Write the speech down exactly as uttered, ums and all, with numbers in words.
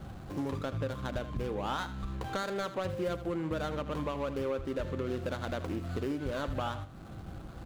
murka terhadap dewa, karena Pasya pun beranggapan bahwa dewa tidak peduli terhadap istrinya. Bah